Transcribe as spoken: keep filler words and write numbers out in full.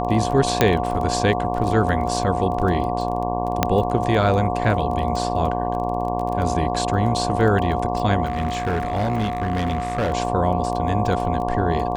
These were saved for the sake of preserving several breeds, the bulk of the island cattle being slaughtered, as the extreme severity of the climate ensured all meat remaining fresh for almost an indefinite period.